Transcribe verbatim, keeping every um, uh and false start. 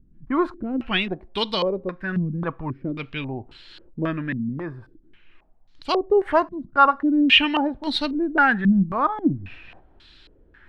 E o Scarpa ainda, que toda hora tá tendo a orelha puxada pelo Mano Menezes. Falta, falta os caras querendo chamar a responsabilidade, né? Então,